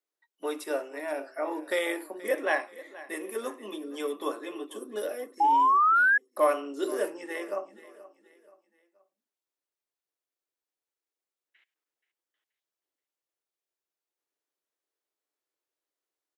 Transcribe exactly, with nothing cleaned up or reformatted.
môi trường ấy là khá ok. Không biết là đến cái lúc mình nhiều tuổi lên một chút nữa ấy, thì còn giữ được như thế không?